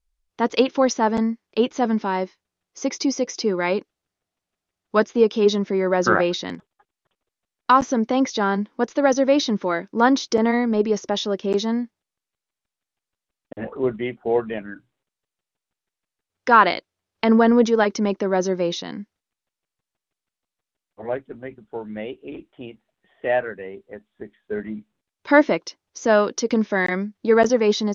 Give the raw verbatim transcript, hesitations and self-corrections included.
That's eight four seven, eight seven five, six two six two, right? What's the occasion for your reservation? Correct. Awesome, thanks, John. What's the reservation for? Lunch, dinner, maybe a special occasion? It would be for dinner. Got it. And when would you like to make the reservation? I'd like to make it for May eighteenth, Saturday at six thirty. Perfect. So, to confirm, your reservation is